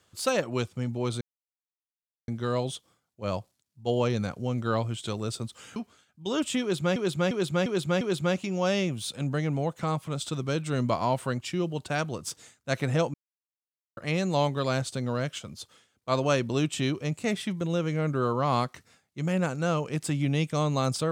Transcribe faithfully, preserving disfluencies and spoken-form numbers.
Say it with me, boys and girls. Well, boy and that one girl who still listens. Blue Chew is making is making is making is making is making waves and bringing more confidence to the bedroom by offering chewable tablets that can help and longer lasting erections. By the way, Blue Chew, in case you've been living under a rock, you may not know it's a unique online service